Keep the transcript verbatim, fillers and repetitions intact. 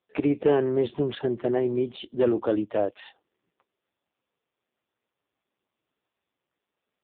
Escrita en més d'un centenar i mig de localitats.